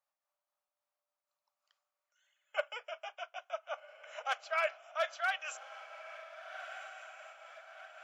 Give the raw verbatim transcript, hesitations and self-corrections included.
I tried, I tried to...